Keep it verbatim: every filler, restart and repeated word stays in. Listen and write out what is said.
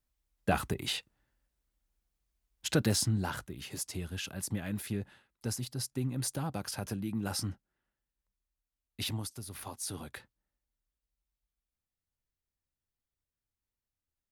dachte ich. Stattdessen lachte ich hysterisch, als mir einfiel, dass ich das Ding im Starbucks hatte liegen lassen. Ich musste sofort zurück.